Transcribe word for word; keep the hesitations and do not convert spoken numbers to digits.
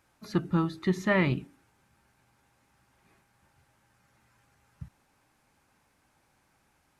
Supposed to say?